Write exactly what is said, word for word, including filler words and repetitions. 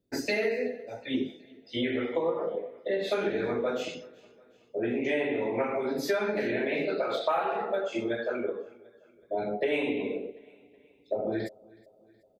sede, da qui tiro il corpo e sollevo il bacino, raggiungendo una posizione di allineamento tra spalle, bacino e tallone. Mantengo la posizione